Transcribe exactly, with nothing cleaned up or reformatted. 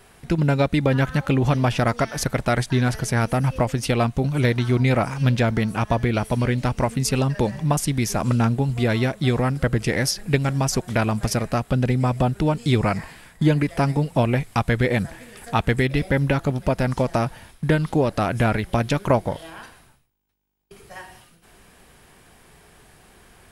Itu menanggapi banyaknya keluhan masyarakat, Sekretaris Dinas Kesehatan Provinsi Lampung, Lady Yunira, menjamin apabila pemerintah Provinsi Lampung masih bisa menanggung biaya iuran B P J S dengan masuk dalam peserta penerima bantuan iuran yang ditanggung oleh A P B N, A P B D Pemda Kabupaten Kota, dan kuota dari pajak rokok.